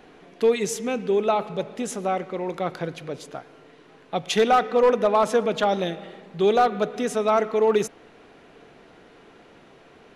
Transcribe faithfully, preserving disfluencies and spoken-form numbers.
तो इसमें दो लाख बत्तीस हजार करोड़ का खर्च बचता है। अब छः लाख करोड़ दवा से बचा लें, दो लाख बत्तीस हजार करोड़ इस